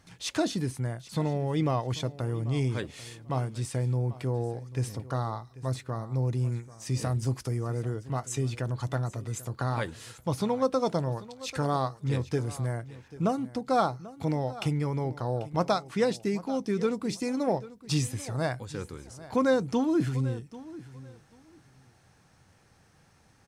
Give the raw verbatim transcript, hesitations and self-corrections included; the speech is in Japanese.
しかしですね、その今おっしゃったように、はい、まあ、実際農協ですとか、もしくは農林水産族と言われる、まあ、政治家の方々ですとか、はい、まあ、その方々の力によってですね、なんとかこの兼業農家をまた増やしていこうという努力しているのも事実ですよね。おっしゃる通りです。これどういうふうに